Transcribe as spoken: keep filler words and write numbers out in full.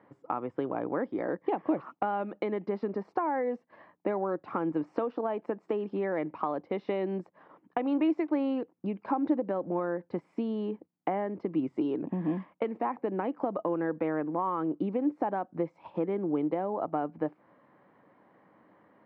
obviously why we're here. Yeah, of course. Um, in addition to stars, there were tons of socialites that stayed here and politicians. I mean, basically, you'd come to the Biltmore to see and to be seen. Mm-hmm. In fact, the nightclub owner, Baron Long, even set up this hidden window above the